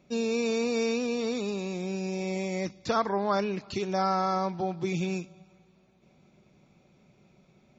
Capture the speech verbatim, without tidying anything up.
تروى الكلاب به.